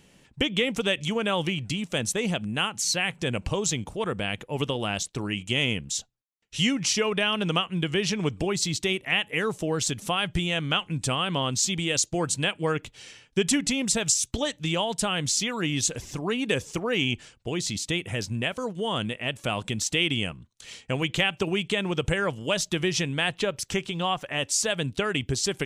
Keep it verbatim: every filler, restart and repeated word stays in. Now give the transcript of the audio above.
Big game for that U N L V defense. They have not sacked an opposing quarterback over the last three games. Huge showdown in the Mountain Division with Boise State at Air Force at five p.m. Mountain Time on C B S Sports Network. The two teams have split the all-time series three to three. Boise State has never won at Falcon Stadium. And we cap the weekend with a pair of West Division matchups kicking off at seven thirty Pacific